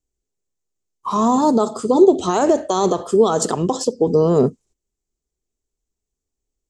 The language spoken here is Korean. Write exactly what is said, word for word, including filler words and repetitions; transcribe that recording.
아, 나 그거 한번 봐야겠다. 나 그거 아직 안 봤었거든.